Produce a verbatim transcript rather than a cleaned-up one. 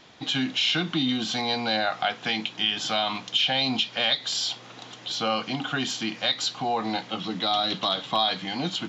to should be using in there, I think, is um, change X. So increase the X coordinate of the guy by five units, which